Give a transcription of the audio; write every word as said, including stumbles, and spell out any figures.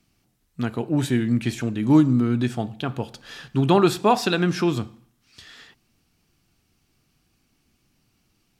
D'accord. Ou c'est une question d'ego et de me défendre, qu'importe. Donc dans le sport, c'est la même chose.